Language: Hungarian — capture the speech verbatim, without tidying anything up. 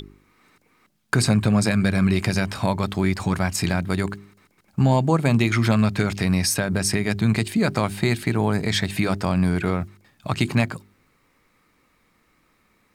Köszöntöm az Emberemlékezet hallgatóit, Horváth Szilárd vagyok. Ma a Borvendék Zsuzsanna történésszel beszélgetünk egy fiatal férfiról és egy fiatal nőről, akiknek